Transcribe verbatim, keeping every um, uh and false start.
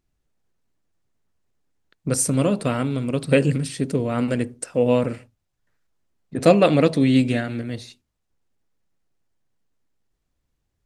بس مراته يا عم، مراته هي اللي مشيته وعملت حوار. يطلق مراته ويجي يا عم، ماشي.